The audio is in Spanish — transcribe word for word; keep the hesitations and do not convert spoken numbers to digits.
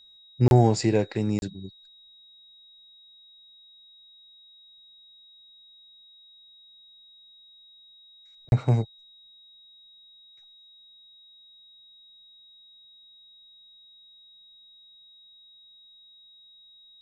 No, si era Clint Eastwood.